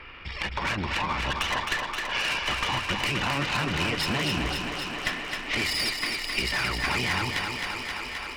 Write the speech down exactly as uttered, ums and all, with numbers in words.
The grandfather clock. The clock that gave our family its name. This is our way out.